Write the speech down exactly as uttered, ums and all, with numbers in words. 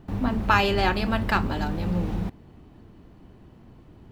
มันไปแล้วเนี่ยมันกลับมาแล้วเนี่ยมึง